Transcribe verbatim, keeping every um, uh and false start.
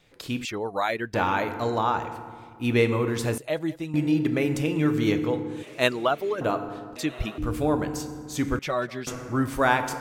keeps your ride or die alive. eBay Motors has everything you need to maintain your vehicle and level it up to peak performance. Superchargers, roof racks,